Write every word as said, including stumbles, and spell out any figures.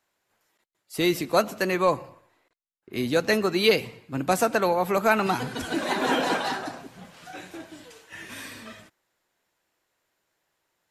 Sí, sí, ¿cuánto tenés vos? Y yo tengo diez. Bueno, pásatelo, voy a aflojar nomás.